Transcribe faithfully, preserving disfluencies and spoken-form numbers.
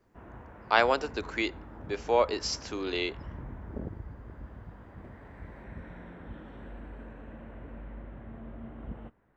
I wanted to quit before it's too late.